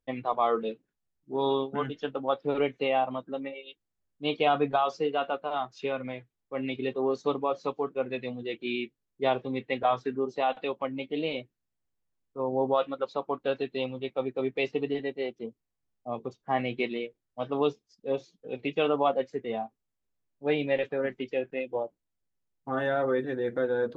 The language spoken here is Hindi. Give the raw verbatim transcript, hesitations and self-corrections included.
टाइम था पारुडे। वो वो हम्म। टीचर तो बहुत फेवरेट थे यार। मतलब मैं मैं क्या अभी गांव से जाता था शहर में पढ़ने के लिए, तो वो सर बहुत सपोर्ट करते थे मुझे कि यार तुम इतने गांव से दूर से आते हो पढ़ने के लिए। तो वो बहुत मतलब सपोर्ट करते थे मुझे, कभी कभी पैसे भी दे देते थे अ, कुछ खाने के लिए। मतलब वो टीचर तो बहुत अच्छे थे यार। वही मेरे फेवरेट टीचर थे बहुत। हाँ यार, वैसे देखा जाए तो